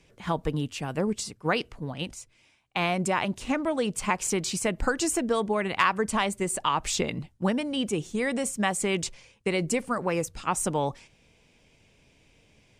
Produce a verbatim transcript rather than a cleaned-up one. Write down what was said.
helping each other, which is a great point. And uh, and Kimberly texted, she said, purchase a billboard and advertise this option. Women need to hear this message that a different way is possible.